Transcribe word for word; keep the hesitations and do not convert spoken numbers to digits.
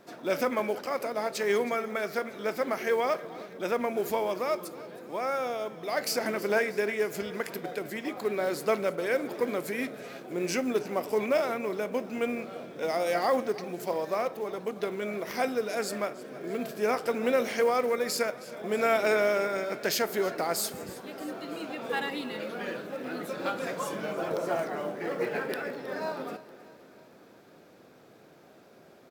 لا ثم مقاطعة حتى شيء، هما لا ثم حوار لا ثم مفاوضات. وبالعكس احنا في الهيئة الإدارية في المكتب التنفيذي كنا اصدرنا بيان قلنا فيه من جملة ما قلنا انه لابد من عودة المفاوضات ولابد من حل الأزمة من انطلاق من الحوار وليس من التشفي والتعسف. لكن التلميذ يبقى رهينة.